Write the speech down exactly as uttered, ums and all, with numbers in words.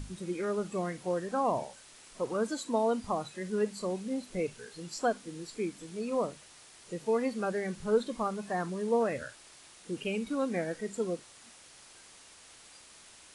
into the Earl of Dorincourt at all, but was a small impostor who had sold newspapers and slept in the streets of New York before his mother imposed upon the family lawyer, who came to America to look